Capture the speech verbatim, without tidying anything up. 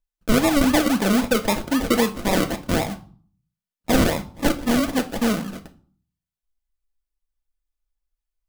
Even in the event that that's considered private law. Oh yes, part time, part time.